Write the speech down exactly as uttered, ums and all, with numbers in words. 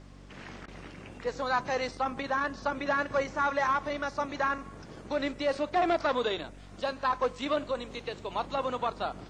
त्यसो हुँदाखेरि संविधान संविधानको हिसाबले आफैमा संविधानको निम्ति यसको केही मतलब हुँदैन। जनताको जीवनको निम्ति त्यसको मतलब हुनुपर्छ।